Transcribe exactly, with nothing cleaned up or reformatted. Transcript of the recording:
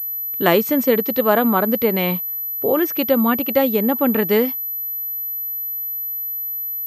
Licence எடுத்துட்டு வர மறந்துட்டேனே, police கிட்ட மாட்டிக்கிட்டா என்ன பண்றது?